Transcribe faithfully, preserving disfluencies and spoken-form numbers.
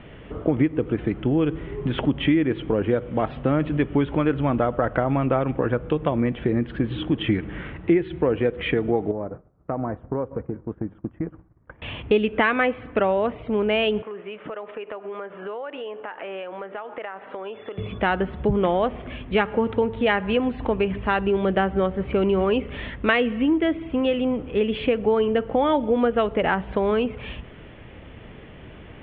Convite da prefeitura, discutir esse projeto bastante, depois quando eles mandaram para cá, mandaram um projeto totalmente diferente do que vocês discutiram. Esse projeto que chegou agora, está mais próximo daquele que vocês discutiram? Ele está mais próximo, né? Inclusive foram feitas algumas orienta é, umas alterações solicitadas por nós, de acordo com o que havíamos conversado em uma das nossas reuniões, mas ainda assim ele, ele chegou ainda com algumas alterações.